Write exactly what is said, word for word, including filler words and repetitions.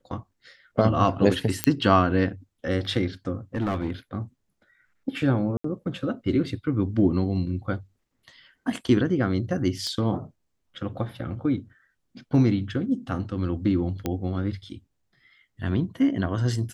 qua. Qua la apro per Perfe- festeggiare, eh, certo, è l'ho aperta. E ci siamo l'ho cominciato a bere così, è proprio buono comunque. Al che praticamente adesso ce l'ho qua a fianco, io il pomeriggio ogni tanto me lo bevo un poco, ma perché? Veramente è una cosa senza